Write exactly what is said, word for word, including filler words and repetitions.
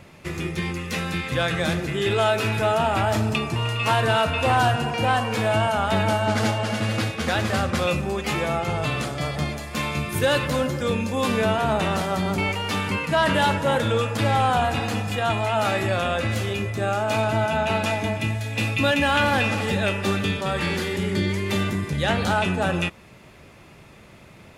Jangan hilangkan harapan Kanda, Kanda memuja sekuntum bunga, Kanda perlukan cahaya cinta, menanti embun pagi yang akan